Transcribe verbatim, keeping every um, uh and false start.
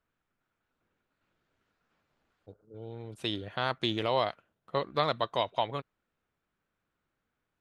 โอ้สี่ห้าปีแล้วอ่ะก็ตั้งแต่ประกอบคอมเครื่อง